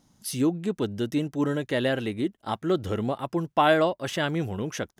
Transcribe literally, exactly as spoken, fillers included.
योग्य पद्दतीन पूर्ण केल्यार लेगीत आपलो धर्म आपूण पाळ्ळो अशें आमी म्हणूंक शकतात.